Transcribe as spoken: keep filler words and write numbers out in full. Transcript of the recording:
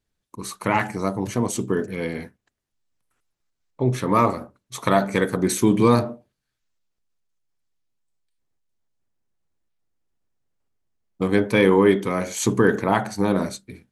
Os craques lá, como chama? Super. é, como que chamava? Os craques que era cabeçudo lá. Noventa e oito, acho. Super craques, não era?